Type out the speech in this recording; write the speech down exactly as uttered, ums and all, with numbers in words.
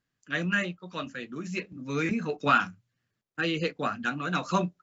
ngày hôm nay có còn phải đối diện với hậu quả hay hệ quả đáng nói nào không?